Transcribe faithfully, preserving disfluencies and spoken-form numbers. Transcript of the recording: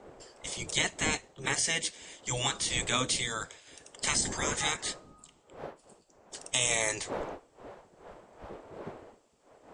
If you get that message, you'll want to go to your test project and